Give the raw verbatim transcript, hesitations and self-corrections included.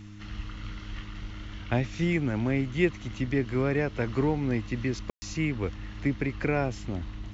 афина мои детки тебе говорят огромное тебе спасибо ты прекрасна